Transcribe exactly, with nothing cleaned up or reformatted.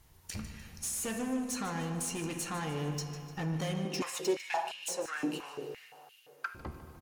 Several times he retired and then drifted back into working.